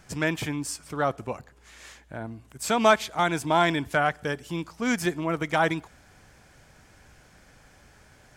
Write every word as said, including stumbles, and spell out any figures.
mentions throughout the book. Um, it's so much on his mind, in fact, that he includes it in one of the guiding